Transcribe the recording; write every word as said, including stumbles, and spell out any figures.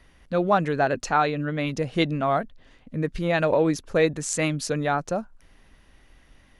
No wonder that Italian remained a hidden art, and the piano always played the same sonata.